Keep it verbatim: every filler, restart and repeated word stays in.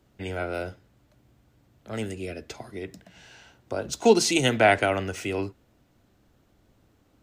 And you have a, I don't even think he had a target. But it's cool to see him back out on the field.